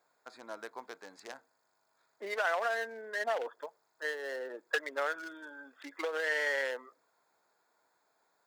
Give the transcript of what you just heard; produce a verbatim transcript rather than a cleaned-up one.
Nacional de Competencia? Y ahora en, en agosto eh, terminó el ciclo de